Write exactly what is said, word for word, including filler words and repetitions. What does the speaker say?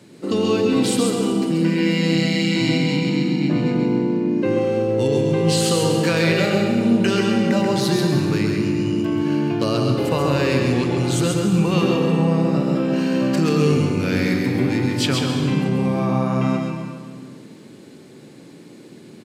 Tối xuân thì ôm sầu cay đắng đớn đau riêng mình, tàn phai một giấc mơ hoa thương ngày vui trong